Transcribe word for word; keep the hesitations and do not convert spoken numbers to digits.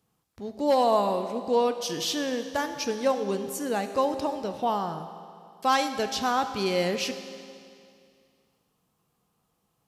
不过，如果只是单纯用文字来沟通的话，发音的差别是